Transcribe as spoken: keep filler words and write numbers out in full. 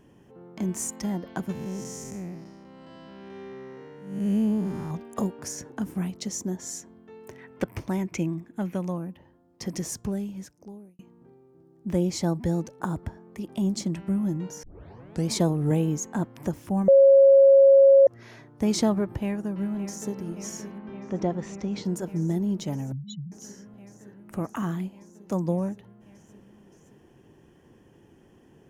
instead of a oaks of righteousness, the planting of the Lord to display his glory. They shall build up the ancient ruins. They shall raise up the former. They shall repair the ruined cities, the devastations of many generations. For I, the Lord,